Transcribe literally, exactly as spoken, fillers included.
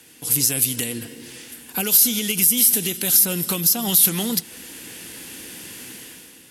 vis-à-vis d'elle. Alors s'il existe des personnes comme ça en ce monde,